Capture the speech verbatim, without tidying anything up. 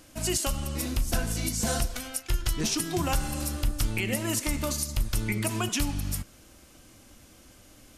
Sisot, une salsiccia, de chocolat et des biscuitos, une comme